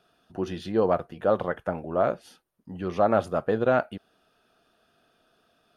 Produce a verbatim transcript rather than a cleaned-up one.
Composició verticals rectangulars, llosanes de pedra i